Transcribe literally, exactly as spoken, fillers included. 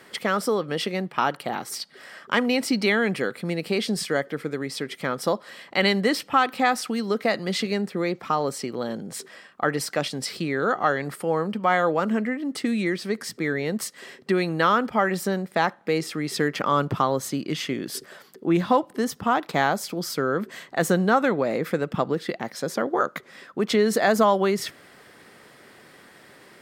Council of Michigan podcast. I'm Nancy Derringer, Communications Director for the Research Council, and in this podcast, we look at Michigan through a policy lens. Our discussions here are informed by our one hundred two years of experience doing nonpartisan, fact-based research on policy issues. We hope this podcast will serve as another way for the public to access our work, which is, as always,